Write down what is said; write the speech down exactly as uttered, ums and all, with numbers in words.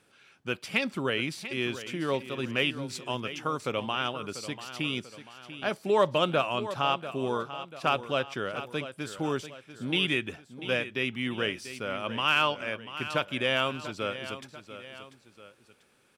The tenth race is two-year-old filly Maidens on the turf at a mile and a sixteenth. I have Floribunda on top for Todd Pletcher. I think this horse needed that debut race. Uh, a mile at Kentucky Downs is a, is a, is a